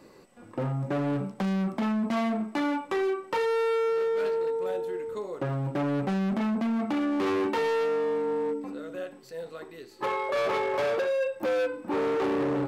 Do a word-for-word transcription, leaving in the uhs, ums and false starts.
Basically playing through the chord. So that sounds like this.